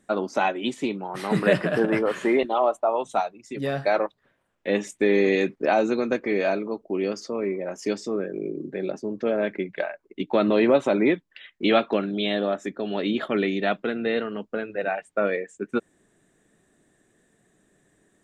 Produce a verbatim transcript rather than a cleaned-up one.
usadísimo, ¿no, hombre? ¿Qué te digo? Sí, no, estaba usadísimo el Ya. carro. Este, haz de cuenta que algo curioso y gracioso del, del asunto era que, ca- y cuando iba a salir, iba con miedo, así como, híjole, ¿irá a prender o no prenderá esta vez?